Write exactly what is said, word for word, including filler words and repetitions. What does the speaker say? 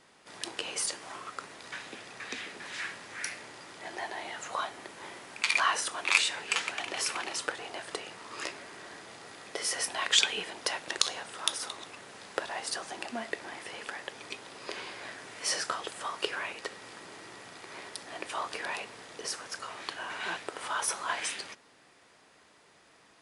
encased in rock. And then I have one last one to show you, and this one is pretty nifty. This isn't actually even technically a fossil, but I still think it might be my favorite. This is called fulgurite, and fulgurite is what's called uh, fossilized